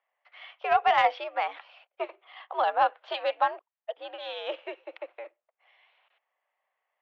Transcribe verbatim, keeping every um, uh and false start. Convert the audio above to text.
คิดว่าเป็นอาชีพไหม? เหมือนแบบชีวิตบ้าน ที่ดี